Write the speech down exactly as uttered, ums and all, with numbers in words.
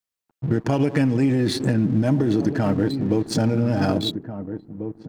Republican leaders and members of the Congress, both Senate and the House,